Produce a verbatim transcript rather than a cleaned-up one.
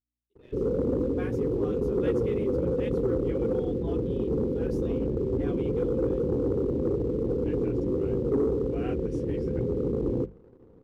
Massive one. So let's get into it. Let's review it all. Lockie, firstly, how are you going, mate? Fantastic, mate. Glad the season